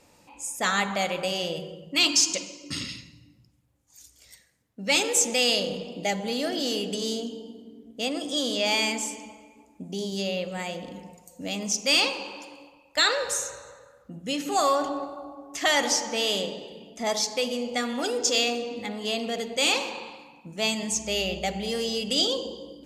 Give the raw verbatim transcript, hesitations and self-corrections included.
Saturday. Next, Wednesday. W E D N E S D A Y. Wednesday comes before Thursday. Thursday ginta munche namge ಏನು ಬರುತ್ತೆ Wednesday. W E D